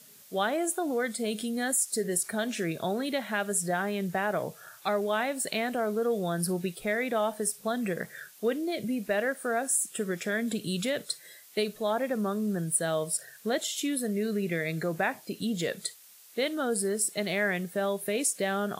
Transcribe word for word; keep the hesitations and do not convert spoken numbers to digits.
Why is the Lord taking us to this country only to have us die in battle? Our wives and our little ones will be carried off as plunder. Wouldn't it be better for us to return to Egypt?" They plotted among themselves, "Let's choose a new leader and go back to Egypt." Then Moses and Aaron fell face down